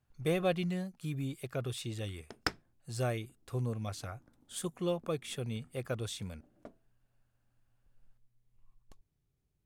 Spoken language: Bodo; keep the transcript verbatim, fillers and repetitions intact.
बेबादिनो गिबि एकादशी जायो, जाय धनुरमासा शुक्ल पक्षनि एकादशीमोन।